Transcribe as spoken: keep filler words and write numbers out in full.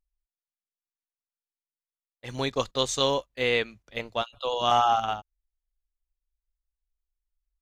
Es muy costoso em, en cuanto a...